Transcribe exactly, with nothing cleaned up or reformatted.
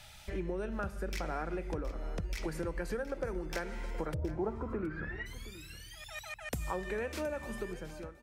y Model Master para darle color, pues en ocasiones me preguntan por las pinturas que utilizo. Aunque dentro de la customización